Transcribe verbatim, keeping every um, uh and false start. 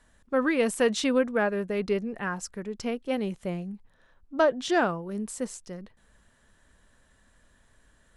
Maria said she would rather they didn't ask her to take anything, but Joe insisted.